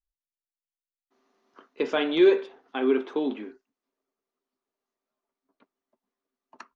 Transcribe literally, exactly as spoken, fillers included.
If I knew it, I would have told you.